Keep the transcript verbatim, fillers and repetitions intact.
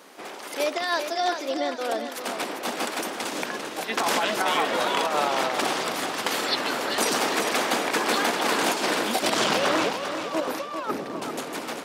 别的这个屋子里面很多人。先找反杀了。